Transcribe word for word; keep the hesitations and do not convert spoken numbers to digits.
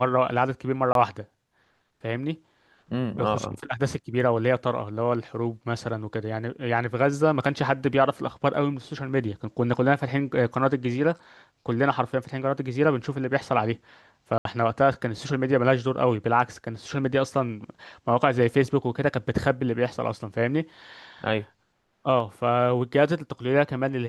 مره العدد كبير مره واحده، فاهمني؟ امم اه خصوصا اه في الاحداث الكبيره واللي هي طارئه، اللي هو الحروب مثلا وكده. يعني يعني في غزه ما كانش حد بيعرف الاخبار قوي من السوشيال ميديا، كان- كنا كلنا فاتحين قناه الجزيره، كلنا حرفيا فاتحين قناه الجزيره بنشوف اللي بيحصل عليه. فاحنا وقتها كان السوشيال ميديا ملهاش دور قوي، بالعكس كان السوشيال ميديا اصلا مواقع زي فيسبوك وكده كانت بتخبي اللي بيحصل اصلا، فاهمني؟ ايوه اه ف والجهات التقليديه كمان اللي